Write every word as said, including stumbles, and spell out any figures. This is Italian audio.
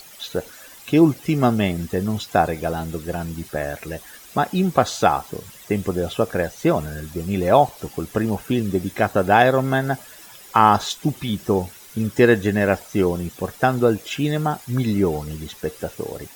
che ultimamente non sta regalando grandi perle, ma in passato, al tempo della sua creazione, nel duemilaotto, col primo film dedicato ad Iron Man, ha stupito intere generazioni, portando al cinema milioni di spettatori.